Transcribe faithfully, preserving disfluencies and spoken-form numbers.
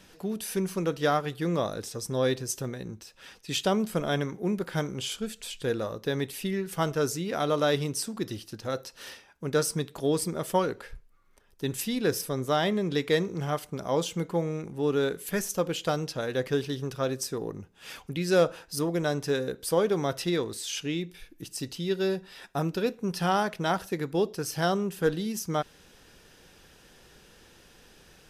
gut fünfhundert Jahre jünger als das Neue Testament. Sie stammt von einem unbekannten Schriftsteller, der mit viel Fantasie allerlei hinzugedichtet hat und das mit großem Erfolg. Denn vieles von seinen legendenhaften Ausschmückungen wurde fester Bestandteil der kirchlichen Tradition. Und dieser sogenannte Pseudo-Matthäus schrieb, ich zitiere, am dritten Tag nach der Geburt des Herrn verließ Maria